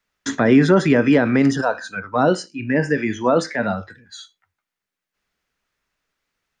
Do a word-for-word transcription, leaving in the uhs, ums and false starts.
països hi havia menys gags verbals i més de visuals que a d'altres.